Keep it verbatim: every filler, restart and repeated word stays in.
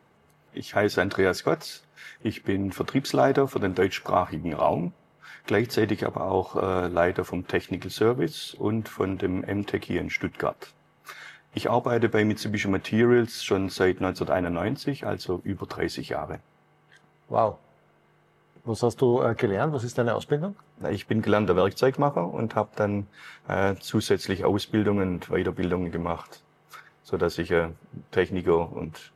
Ich heiße Andreas Kotz, ich bin Vertriebsleiter für den deutschsprachigen Raum, gleichzeitig aber auch äh, Leiter vom Technical Service und von dem M Tech hier in Stuttgart. Ich arbeite bei Mitsubishi Materials schon seit neunzehnhunderteinundneunzig, also über dreißig Jahre. Wow. Was hast du äh, gelernt? Was ist deine Ausbildung? Ich bin gelernter Werkzeugmacher und habe dann äh, zusätzlich Ausbildungen und Weiterbildungen gemacht, sodass ich äh, Techniker und